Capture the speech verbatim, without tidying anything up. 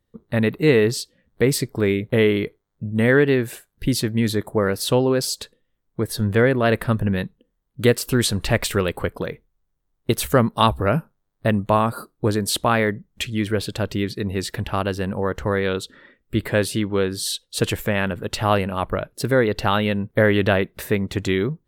And it is basically a narrative piece of music where a soloist with some very light accompaniment gets through some text really quickly. It's from opera, and Bach was inspired to use recitatives in his cantatas and oratorios because he was such a fan of Italian opera. It's a very Italian erudite thing to do.